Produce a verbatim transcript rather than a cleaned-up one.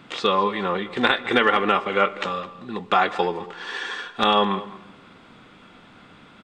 So, you know, you can, can never have enough. I got uh, a you know, bag full of them. Um,